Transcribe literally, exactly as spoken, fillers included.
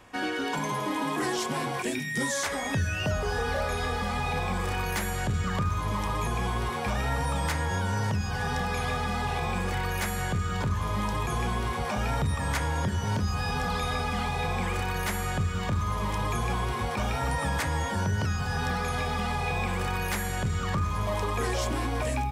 In the sun.